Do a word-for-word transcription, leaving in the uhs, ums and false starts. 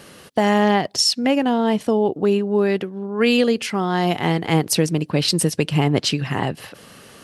that Meg and I thought we would really try and answer as many questions as we can that you have.